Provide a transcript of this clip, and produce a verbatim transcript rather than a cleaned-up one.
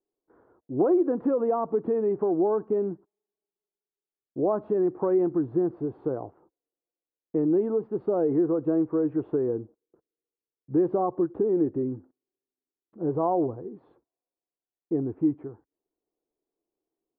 Wait until the opportunity for working, watching, and praying presents itself. And needless to say, here's what James Frazier said. This opportunity is always in the future.